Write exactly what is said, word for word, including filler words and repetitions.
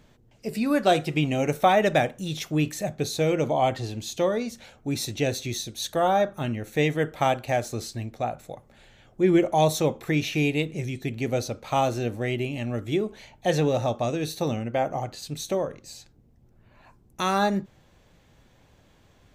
If you would like to be notified about each week's episode of Autism Stories, we suggest you subscribe on your favorite podcast listening platform. We would also appreciate it if you could give us a positive rating and review, as it will help others to learn about autism stories. On